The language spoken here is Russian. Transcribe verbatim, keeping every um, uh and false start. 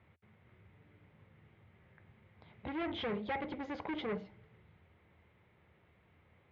Привет, Джой, я по тебе соскучилась.